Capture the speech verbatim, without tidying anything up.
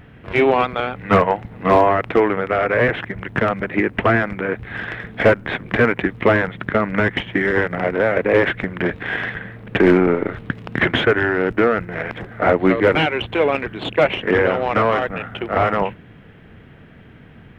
You on that? No, no, I told him that I'd ask him to come, that he had planned to, had some tentative plans to come next year, and I'd, I'd ask him to to uh, consider uh, doing that. I, we so got the matter's still under discussion. Yeah, you don't want no, to harden it too much. I don't.